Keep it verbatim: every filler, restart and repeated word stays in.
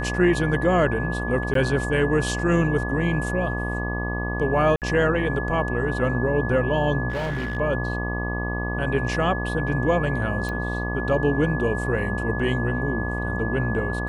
trees in the gardens looked as if they were strewn with green fluff. The wild cherry and the poplars unrolled their long, balmy buds, and in shops and in dwelling houses, the double window frames were being removed and the windows